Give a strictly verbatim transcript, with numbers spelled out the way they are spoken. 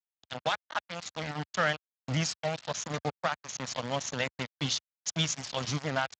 What happens when you return these unforeseeable practices on non-selected fish species or juvenile